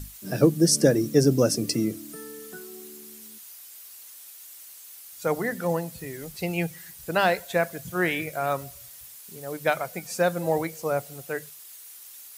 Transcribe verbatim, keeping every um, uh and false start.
I hope this study is a blessing to you. So we're going to continue tonight, chapter three. Um, you know, we've got, I think, seven more weeks left in the third.